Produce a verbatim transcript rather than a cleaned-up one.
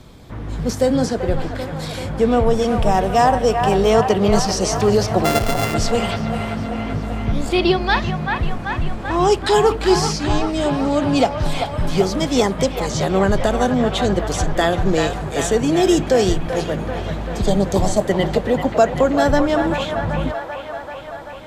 Usted no se preocupe. Yo me voy a encargar de que Leo termine sus estudios como mi suegra. ¿En serio, ma? Ay, claro que sí, mi amor. Mira, Dios mediante, pues ya no van a tardar mucho en depositarme ese dinerito y, pues bueno, tú ya no te vas a tener que preocupar por nada, mi amor.